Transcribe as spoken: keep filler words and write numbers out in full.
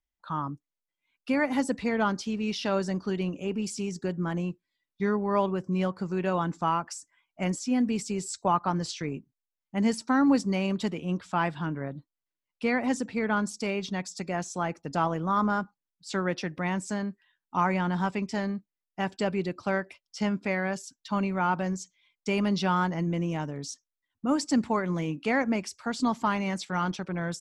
com. Garrett has appeared on T V shows including A B C's Good Money, Your World with Neil Cavuto on Fox, and C N B C's Squawk on the Street, and his firm was named to the Inc five hundred. Garrett has appeared on stage next to guests like the Dalai Lama, Sir Richard Branson, Ariana Huffington, F W de Klerk, Tim Ferriss, Tony Robbins, Damon John, and many others. Most importantly, Garrett makes personal finance for entrepreneurs